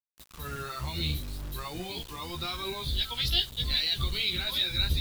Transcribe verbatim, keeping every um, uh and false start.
For our homie Raúl, Raúl Dávalos. ¿Ya comiste? Ya, ya comí, gracias, gracias.